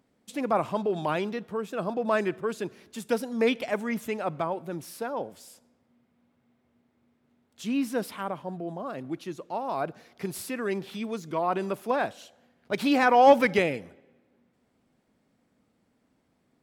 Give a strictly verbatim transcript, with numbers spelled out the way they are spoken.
thing about a humble-minded person, a humble-minded person just doesn't make everything about themselves. Jesus had a humble mind, which is odd considering he was God in the flesh. Like he had all the game.